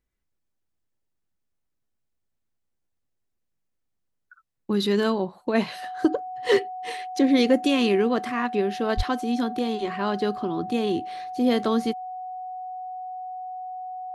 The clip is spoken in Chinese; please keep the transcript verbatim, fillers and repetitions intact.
我觉得我会，就是一个电影，如果它比如说超级英雄电影，还有就恐龙电影这些东西